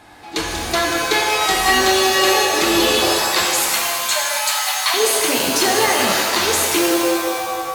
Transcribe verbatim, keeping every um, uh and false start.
Ice cream tonight. Ice cream.